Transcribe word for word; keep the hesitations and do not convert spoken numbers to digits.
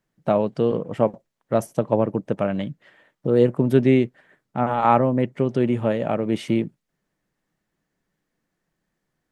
তাও তো সব রাস্তা কভার করতে পারে নাই। তো এরকম যদি আহ, আরো মেট্রো তৈরি হয়, আরো বেশি